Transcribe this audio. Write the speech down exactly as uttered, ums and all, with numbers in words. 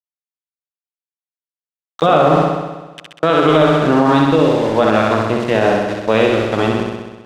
Claro, claro, claro. En un momento, bueno, la conciencia se fue, lógicamente.